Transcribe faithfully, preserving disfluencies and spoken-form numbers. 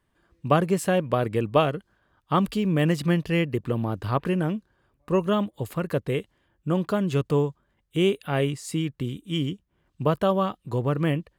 ᱵᱟᱨᱜᱮᱥᱟᱭ ᱵᱟᱨᱜᱮᱞ ᱵᱟᱨ ᱟᱢᱠᱤ ᱢᱮᱱᱮᱡᱢᱮᱱᱴ ᱨᱮ ᱰᱤᱯᱞᱳᱢᱟ ᱫᱷᱟᱯ ᱨᱮᱱᱟᱜ ᱯᱨᱳᱜᱨᱟᱢ ᱚᱯᱷᱟᱨ ᱠᱟᱛᱮ ᱱᱚᱝᱠᱟᱱ ᱡᱷᱚᱛᱚ ᱮ ᱟᱭ ᱥᱤ ᱴᱤ ᱤ ᱵᱟᱛᱟᱣᱟᱜ ᱜᱚᱵᱷᱚᱨᱢᱮᱱᱴ